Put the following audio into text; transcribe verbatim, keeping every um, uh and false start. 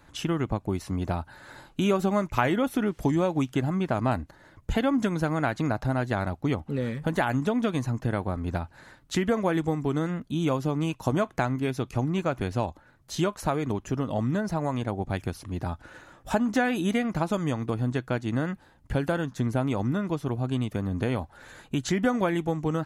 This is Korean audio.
치료를 받고 있습니다. 이 여성은 바이러스를 보유하고 있긴 합니다만 폐렴 증상은 아직 나타나지 않았고요. 네. 현재 안정적인 상태라고 합니다. 질병관리본부는 이 여성이 검역 단계에서 격리가 돼서 지역사회 노출은 없는 상황이라고 밝혔습니다. 환자의 일행 다섯 명도 현재까지는 별다른 증상이 없는 것으로 확인이 됐는데요. 이 질병관리본부는